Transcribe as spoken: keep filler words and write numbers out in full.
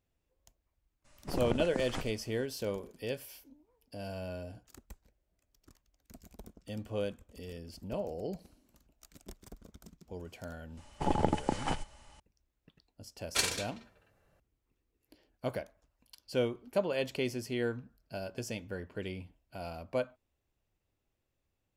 So another edge case here. So if uh, input is null, we'll return empty array. Let's test this out. Okay, so a couple of edge cases here. Uh, this ain't very pretty, uh, but